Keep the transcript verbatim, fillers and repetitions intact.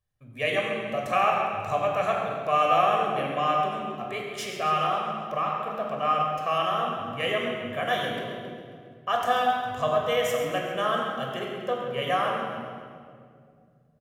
व्ययं तथा भवतः उत्पादान् निर्मातुम् अपेक्षितानां प्राकृतपदार्थानां व्ययं गणयतु, अथ भवते संलग्नान् अतिरिक्तव्ययान्